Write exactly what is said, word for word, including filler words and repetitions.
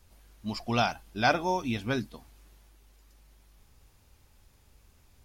Muscular, largo y esbelto.